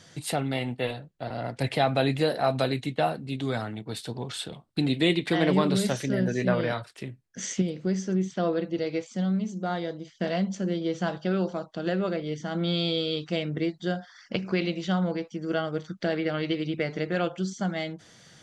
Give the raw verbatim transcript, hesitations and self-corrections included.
inizialmente, eh, perché ha validità, ha validità di due anni questo corso. Quindi vedi più o Eh, meno io quando stai questo finendo di sì, laurearti. sì, questo ti stavo per dire che se non mi sbaglio, a differenza degli esami, che avevo fatto all'epoca gli esami Cambridge e quelli diciamo che ti durano per tutta la vita, non li devi ripetere, però giustamente